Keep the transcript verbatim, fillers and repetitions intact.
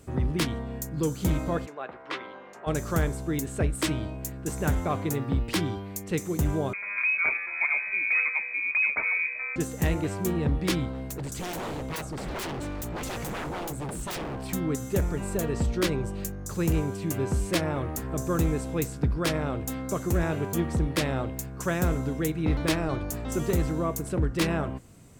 Lee, low-key parking lot debris. On a crime spree to sightsee the Snack Falcon M V P. Take what you want. Just Angus, me, and B. The detainment of Boston Springs, which I my wings and sing to a different set of strings, clinging to the sound of burning this place to the ground. Fuck around with nukes and bound, crown of the radiated mound. Some days are up and some are down.